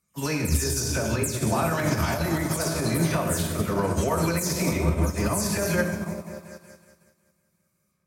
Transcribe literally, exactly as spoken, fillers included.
Leans is assembly to honoring highly requested new colors for the award-winning seating with the own center.